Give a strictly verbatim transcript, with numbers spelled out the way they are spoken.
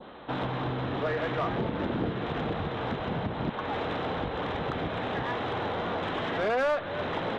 Play heads up. Sit.